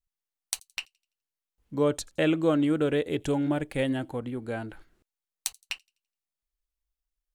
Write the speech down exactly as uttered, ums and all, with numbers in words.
Got Elgon yudore e tong' mar Kenya kod Uganda.